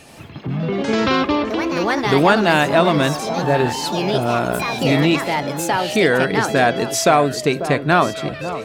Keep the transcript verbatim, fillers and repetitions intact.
The one, the one uh, element that is uh, unique here is that it's solid-state technology.